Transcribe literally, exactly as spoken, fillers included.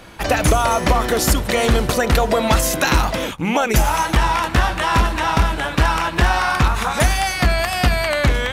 That Bob Barker suit game and Plinko in my style. Money.